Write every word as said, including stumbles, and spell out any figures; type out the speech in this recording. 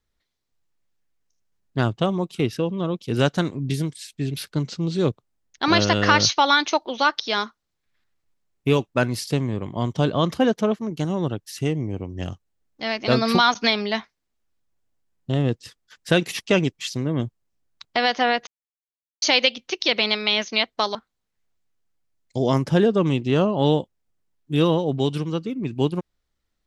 Ya tamam, okeyse onlar okey. Zaten bizim bizim sıkıntımız yok. Ama işte Ee, Kaş falan çok uzak ya. Yok, ben istemiyorum. Antalya Antalya tarafını genel olarak sevmiyorum ya. Evet, Ya çok, inanılmaz nemli. evet. Sen küçükken gitmiştin değil mi? Evet, evet. Şeyde gittik ya, benim mezuniyet balı. O Antalya'da mıydı ya? O yo o Bodrum'da değil miydi? Bodrum.